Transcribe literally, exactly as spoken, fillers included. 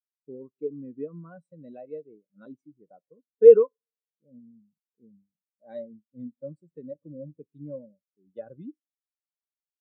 porque me veo más en el área de análisis de datos, pero en, en, en, entonces tener como un pequeño Jarvis